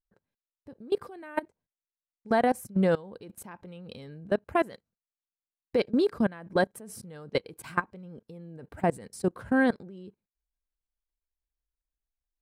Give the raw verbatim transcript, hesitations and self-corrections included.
میکند, let us know it's happening in the present. But میکند lets us know that it's happening in the present. So currently,